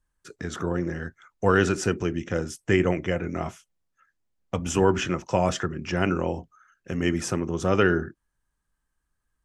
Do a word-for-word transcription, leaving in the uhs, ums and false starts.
is growing there, or is it simply because they don't get enough absorption of colostrum in general, and maybe some of those other